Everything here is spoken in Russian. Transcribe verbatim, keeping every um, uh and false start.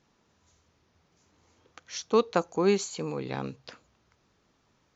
что такое симулянт